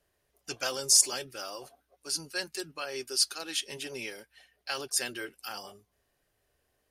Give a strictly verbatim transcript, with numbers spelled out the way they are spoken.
The balanced slide valve was invented by the Scottish engineer Alexander Allan.